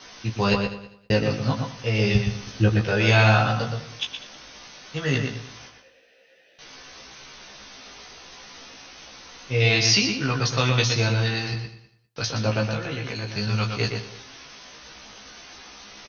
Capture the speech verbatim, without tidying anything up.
y poder, ¿no? Eh, lo que todavía... Dime, dime. Eh, sí, lo que estoy investigando es bastante rentable, ya que la tecnología